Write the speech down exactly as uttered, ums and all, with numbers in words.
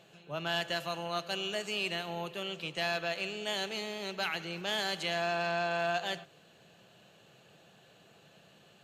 وما تفرق الذين أوتوا الكتاب إلا من بعد ما جاءت